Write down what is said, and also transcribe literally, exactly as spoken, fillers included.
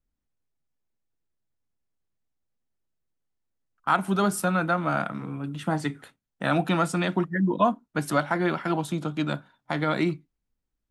عارفه ده، بس انا ده ما ما تجيش معايا سكه. يعني ممكن مثلا ياكل حلو اه، بس بقى حاجه حاجه بسيطه كده، حاجه ايه.